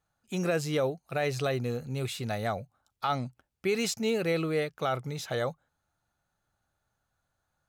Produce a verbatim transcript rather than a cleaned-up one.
इंराजियाव रायज्लायनो नेवसिनायाव आं पेरिसनि रेलवे क्लार्कनि सायाव